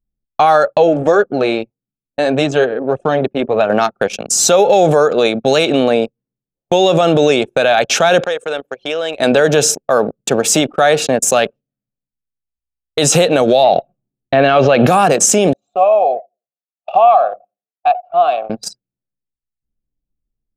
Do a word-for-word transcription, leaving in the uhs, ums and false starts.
are overtly, and these are referring to people that are not Christians, so overtly, blatantly, full of unbelief that I try to pray for them for healing and they're just, or to receive Christ, and it's like, it's hitting a wall. And then I was like, God, it seems so hard at times